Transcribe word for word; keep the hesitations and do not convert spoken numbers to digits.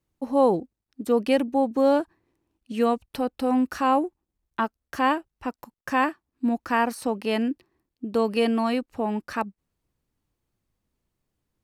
हौ जगेरबबो यबथथंखाव आखखा-फाखखा मखार सगेन दगेनयफंखाब।